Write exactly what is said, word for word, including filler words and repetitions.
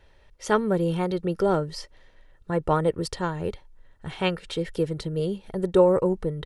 Somebody handed me gloves. My bonnet was tied, a handkerchief given to me, and the door opened.